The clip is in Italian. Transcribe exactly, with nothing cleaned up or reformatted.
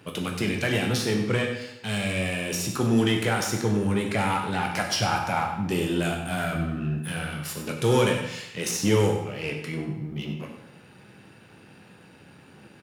otto mattino italiano sempre, eh, si comunica, si comunica la cacciata del um, uh, fondatore e C E O e più